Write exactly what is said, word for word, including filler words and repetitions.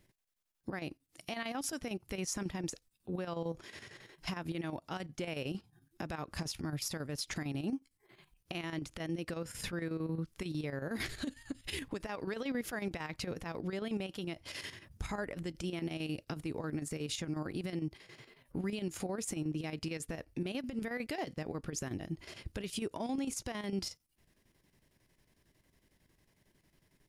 Right. And I also think they sometimes will have, you know, a day about customer service training, and then they go through the year without really referring back to it, without really making it part of the D N A of the organization, or even reinforcing the ideas that may have been very good that were presented. But if you only spend